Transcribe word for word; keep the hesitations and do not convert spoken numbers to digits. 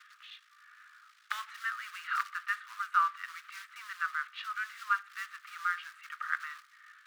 Ultimately, we hope that this will result in reducing the number of children who must visit the emergency department.